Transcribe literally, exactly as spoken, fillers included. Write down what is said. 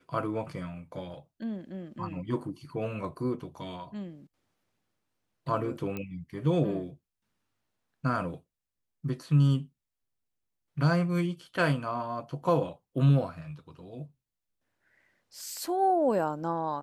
あるわけやんか。うんうんうあの、ん。よく聞く音楽とかうん。あある。ると思うんやけうん。ど、なんやろ、別にライブ行きたいなとかは思わへんってこと？そうやな。